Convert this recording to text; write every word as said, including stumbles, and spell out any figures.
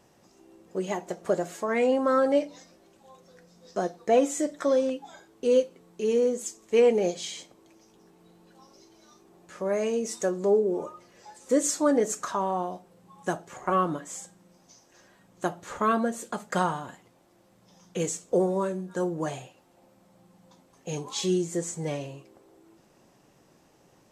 We had to put a frame on it. But basically, it is finished. Praise the Lord. This one is called The Promise. The promise of God is on the way. In Jesus' name.